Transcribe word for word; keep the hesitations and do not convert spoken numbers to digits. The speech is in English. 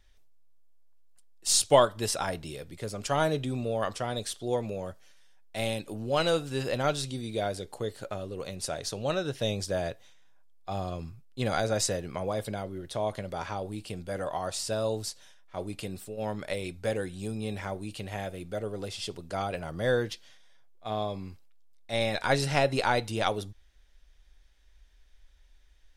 sparked this idea, because I'm trying to do more. I'm trying to explore more. And one of the, and I'll just give you guys a quick uh, little insight. So one of the things that, um, you know, as I said, my wife and I, we were talking about how we can better ourselves, how we can form a better union, how we can have a better relationship with God in our marriage. Um, and I just had the idea. I was